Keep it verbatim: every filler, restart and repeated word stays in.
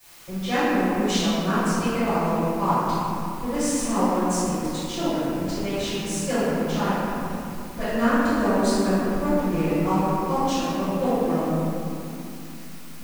In general, we shall not speak at all of what ought, for this is how one speaks to children, to make them still in the child, but not to those who have appropriated all the culture of the whole world.